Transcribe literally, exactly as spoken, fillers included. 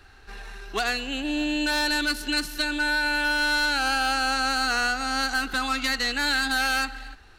وأنا لمسنا السماء فوجدناها